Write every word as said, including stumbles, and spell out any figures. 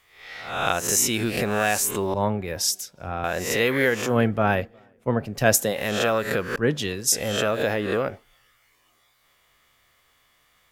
uh, to see who can last the longest. Uh, and today we are joined by former contestant Angelica Bridges. Angelica, how you doing?